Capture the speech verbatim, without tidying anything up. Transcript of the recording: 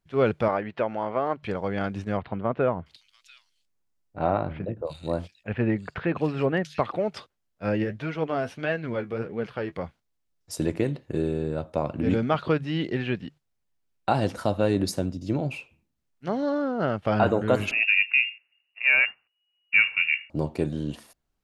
Plutôt, elle part à huit heures moins vingt, puis elle revient à dix-neuf heures trente, vingt heures. Elle Ah, fait des, d'accord, ouais. elle fait des très grosses journées. Par contre, euh, il y a deux jours dans la semaine où elle, bo- où elle travaille pas. C'est lesquels? Euh, à part le C'est le week. mercredi et le jeudi. Ah, elle travaille le samedi, dimanche. Non, non, non, non, Ah, enfin, donc le, quatre. Donc elle